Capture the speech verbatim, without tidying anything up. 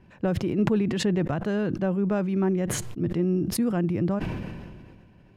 läuft die innenpolitische Debatte darüber, wie man jetzt mit den Syrern, die in Deutschland